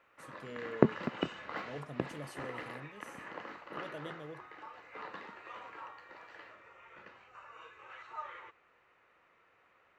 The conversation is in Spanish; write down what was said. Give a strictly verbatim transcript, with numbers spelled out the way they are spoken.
Así que me gustan mucho las ciudades grandes, pero también me gusta...